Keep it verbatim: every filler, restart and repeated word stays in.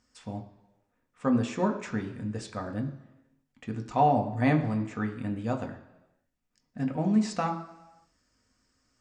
from the short tree in this garden to the tall, rambling tree in the other, and only stop